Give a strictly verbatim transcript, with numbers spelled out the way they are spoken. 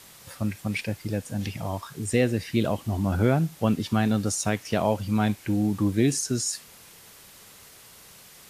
von, von Steffi letztendlich auch sehr, sehr viel auch nochmal hören. Und ich meine, und das zeigt ja auch, ich meine, du, du willst es